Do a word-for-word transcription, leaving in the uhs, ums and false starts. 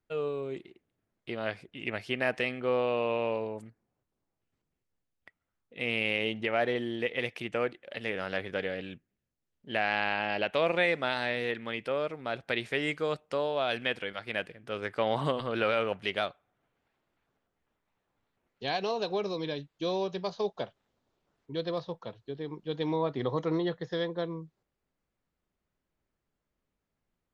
Uy, ima- imagina, tengo eh, llevar el, el escritorio, el, no, el escritorio, el, la, la torre, más el monitor, más los periféricos, todo al metro, imagínate. Entonces, como lo veo complicado. Ya, no, de acuerdo, mira, yo te paso a buscar. Yo te paso a buscar. Yo te, yo te muevo a ti. Los otros niños que se vengan